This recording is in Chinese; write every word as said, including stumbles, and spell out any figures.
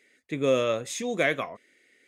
这个修改稿